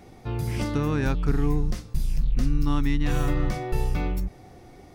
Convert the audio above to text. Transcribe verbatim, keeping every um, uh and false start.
что я крут, но меня